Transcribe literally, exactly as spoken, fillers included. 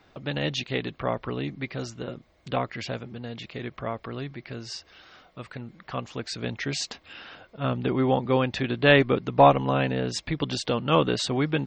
been educated properly, because the doctors haven't been educated properly because of con- conflicts of interest um, that we won't go into today. But the bottom line is people just don't know this. So we've been